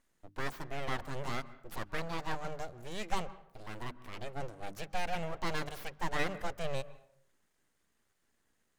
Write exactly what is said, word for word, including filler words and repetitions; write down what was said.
ಉಪವಾಸ ಮಾಡ್ತಂದ್ರೆ ಜಪಾನ್ಯಾಗ ಒಂದು ವೀಗನ್ ಇಲ್ಲಾಂದ್ರೆ ಕಡೆಗೊಂದು ವೆಜಿಟೇರಿಯನ್ ಊಟನಾದ್ರೂ ಸಿಗ್ತದ ಅನ್ಕೋತೀನಿ.